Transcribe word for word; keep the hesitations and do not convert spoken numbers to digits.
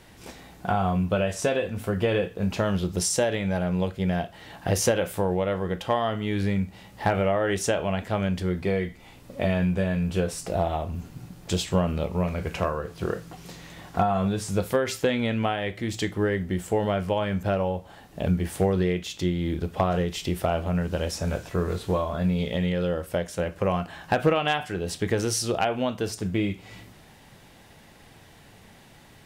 Um, but I set it and forget it in terms of the setting that I'm looking at. I set it for whatever guitar I'm using, have it already set when I come into a gig, and then just um, just run the run the guitar right through it. Um, this is the first thing in my acoustic rig before my volume pedal and before the H D, the Pod H D five hundred that I send it through as well. Any any other effects that I put on, I put on after this, because this is I want this to be